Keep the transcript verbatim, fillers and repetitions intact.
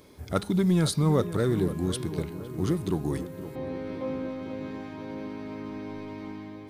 откуда меня снова отправили в госпиталь, уже в другой.